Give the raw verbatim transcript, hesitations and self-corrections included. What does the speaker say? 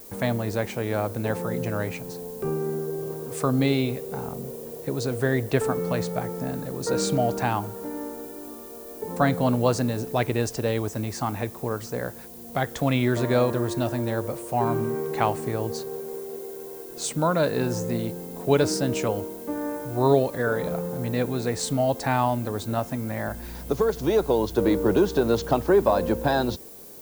My family's actually uh, been there for eight generations. For me, um, it was a very different place back then. It was a small town. Franklin wasn't as, like it is today with the Nissan headquarters there. Back twenty years ago, there was nothing there but farm cow fields. Smyrna is the quintessential rural area. I mean, it was a small town, there was nothing there. The first vehicles to be produced in this country by Japan's